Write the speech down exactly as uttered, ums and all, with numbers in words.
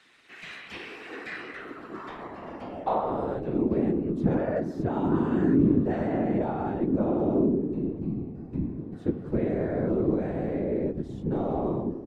On a winter Sunday I go to clear away the snow.